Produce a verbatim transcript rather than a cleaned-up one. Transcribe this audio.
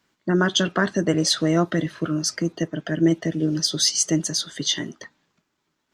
La maggior parte delle sue opere furono scritte per permettergli una sussistenza sufficiente.